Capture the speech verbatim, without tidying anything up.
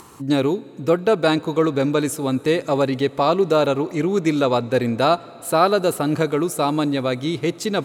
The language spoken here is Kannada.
ತಜ್ಞರು, ದೊಡ್ಡ ಬ್ಯಾಂಕುಗಳು ಬೆಂಬಲಿಸುವಂತೆ ಅವರಿಗೆ ಪಾಲುದಾರರು ಇರುವುದಿಲ್ಲವಾದ್ದರಿಂದ ಸಾಲದ ಸಂಘಗಳು ಸಾಮಾನ್ಯವಾಗಿ ಹೆಚ್ಚಿನ